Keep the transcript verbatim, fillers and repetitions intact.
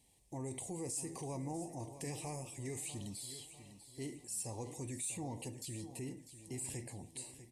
On le trouve assez couramment en terrariophilie, et sa reproduction en captivité est fréquente.